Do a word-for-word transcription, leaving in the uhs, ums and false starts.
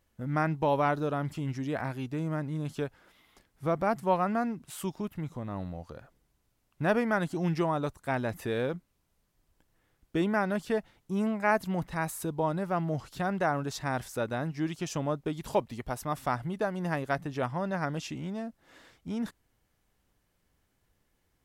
من باور دارم که اینجوری، عقیده من اینه که، و بعد واقعا من سکوت میکنم اون موقع. نه به این معنی که اون جملات غلطه، به این معنی که اینقدر متعصبانه و محکم در موردش حرف زدن، جوری که شما بگید خب دیگه پس من فهمیدم این حقیقت جهانه، همه چی اینه. این